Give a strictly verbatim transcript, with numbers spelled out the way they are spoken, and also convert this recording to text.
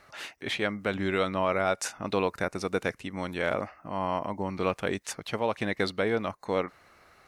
és ilyen belülről narrált a dolog, tehát ez a detektív mondja el a, a gondolatait. Hogyha valakinek ez bejön, akkor